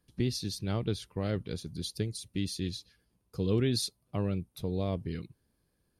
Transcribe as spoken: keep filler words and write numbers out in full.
The species now described as a distinct species, Calotes aurantiolabio.